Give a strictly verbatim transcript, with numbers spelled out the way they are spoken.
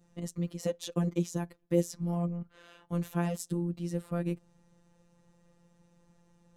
ist Miki Setsch und ich sag bis morgen. Und falls du diese Folge